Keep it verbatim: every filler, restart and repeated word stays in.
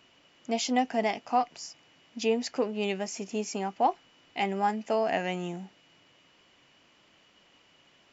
National Cadet Corps James Cook University Singapore and Wan Tho Avenue